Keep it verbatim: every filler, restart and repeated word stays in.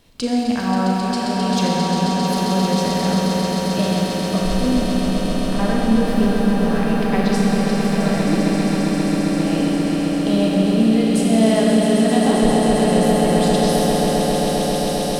During our fertility journey several years ago in Oklahoma, I remember feeling like I just needed to feel it. And you needed to listen to that because there's just